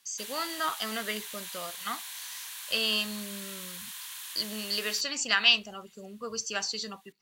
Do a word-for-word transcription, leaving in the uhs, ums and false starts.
il secondo è uno per il contorno. E, mh, le persone si lamentano perché comunque questi vassoi sono più